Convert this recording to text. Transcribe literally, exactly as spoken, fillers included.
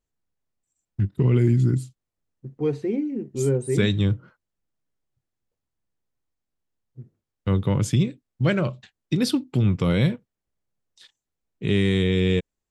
¿Cómo le dices? Pues sí, pues así. Seño. ¿Cómo, cómo? ¿Sí? Bueno, tienes un punto, ¿eh? Eh,